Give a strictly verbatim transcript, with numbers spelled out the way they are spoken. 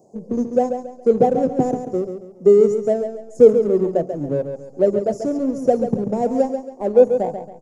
implica que el barrio es parte de este centro educativo. La educación inicial y primaria aloja